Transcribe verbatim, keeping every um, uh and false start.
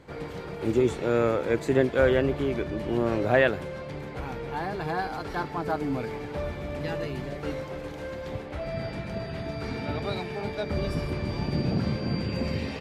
जो इस एक्सीडेंट यानी कि घायल है? घायल है और चार पांच आदमी मर गए, ज़्यादा ही ज़्यादा लगभग हमको मतलब बीस